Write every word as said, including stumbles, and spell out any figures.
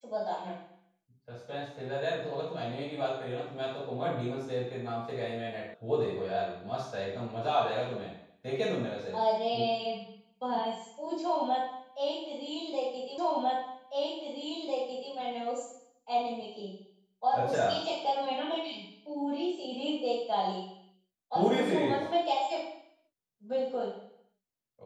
तो बता फिर। सस्पेंस थ्रिलर यार, तो अगर तुम एनिमे की बात करियो ना तो मैं तो कहूंगा डीमन स्लेयर के नाम से एक एनिमे नेट, वो देखो यार, मस्त है एकदम, मजा आ जाएगा तुम्हें। देखिए तुमने वैसे? अरे बस पूछो मत। एक रील देखी थी पूछो मत। एक रील देखी थी मैंने उस एनिमे की, और अच्छा। उसके चक्कर में ना मैंने पूरी सीरीज देख डाली। और पूरी पूछो सीरीज? मत मैं कैसे। बिल्कुल।